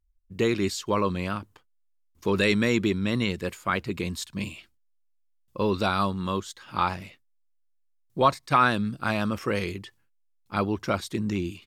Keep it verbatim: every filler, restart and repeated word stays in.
daily swallow me up, for they may be many that fight against me. O thou Most High, what time I am afraid, I will trust in thee.